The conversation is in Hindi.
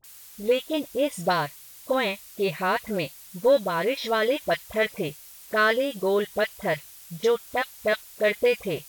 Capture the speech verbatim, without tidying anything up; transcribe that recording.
लेकिन इस बार क्वें के हाथ में वो बारिश वाले पत्थर थे, काले गोल पत्थर, जो टप टप करते थे।